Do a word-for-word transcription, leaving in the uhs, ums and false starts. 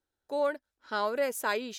कोण हांव रे साइश.